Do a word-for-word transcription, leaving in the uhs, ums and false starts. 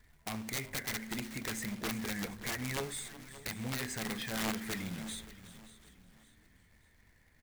Aunque esta característica se encuentra en los cánidos, es muy desarrollada en los felinos.